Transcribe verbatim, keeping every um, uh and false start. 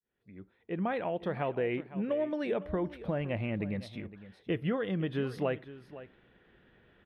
It might alter how they normally approach playing a hand against you. If your image is like